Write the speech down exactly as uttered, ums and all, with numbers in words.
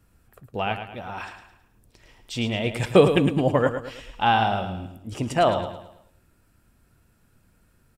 black, uh, Gene code more. Um, you can tell